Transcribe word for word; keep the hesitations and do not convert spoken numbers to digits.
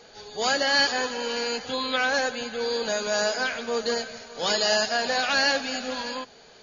ولا أنتم عابدون ما أعبد ولا أنا عابد